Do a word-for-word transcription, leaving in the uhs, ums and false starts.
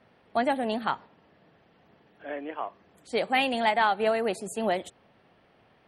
王教授您好。哎，你好。是，欢迎您来到 V O A 卫视新闻。